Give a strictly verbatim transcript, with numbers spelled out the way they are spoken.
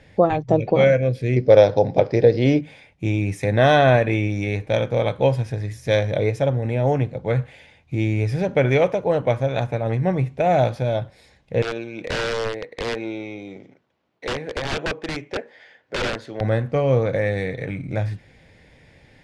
cual, tal cual. Recuerdo, sí, para compartir allí y cenar y estar todas las cosas, se- se- había esa armonía única, pues. Y eso se perdió hasta con el pasar, hasta la misma amistad, o sea, el, eh, el- es, es algo triste, pero en su momento eh, el- la